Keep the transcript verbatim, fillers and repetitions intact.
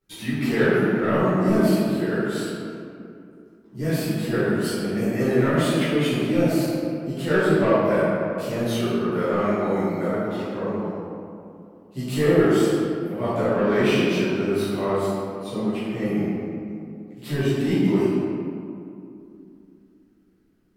Do you care for God? Yes, he cares. Yes, he cares. And, and, and in our situation, yes, he cares about that cancer or that ongoing medical struggle. He cares about that relationship that has caused so much pain. He cares deeply.